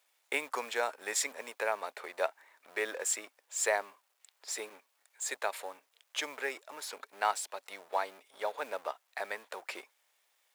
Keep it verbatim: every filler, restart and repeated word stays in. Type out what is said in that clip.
ꯏꯪ ꯀꯨꯝꯖꯥ ꯂꯤꯁꯤꯡ ꯑꯅꯤ ꯇꯔꯥꯃꯥꯊꯣꯏꯗ ꯕꯤꯜ ꯑꯁꯤ ꯁꯦꯝ, ꯁꯤꯡ, ꯁꯤꯇꯥꯐꯣꯟ, ꯆꯨꯝꯕ꯭ꯔꯩ ꯑꯃꯁꯨꯡ ꯅꯥꯁꯄꯥꯇꯤ ꯋꯥꯏꯟ ꯌꯥꯎꯍꯟꯅꯕ ꯑꯦꯃꯦꯟ ꯇꯧꯈꯤ꯫